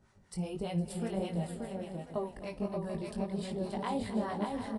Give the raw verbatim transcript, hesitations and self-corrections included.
Het heet en het verleden. Ook erkennen we de traditionele eigenaren.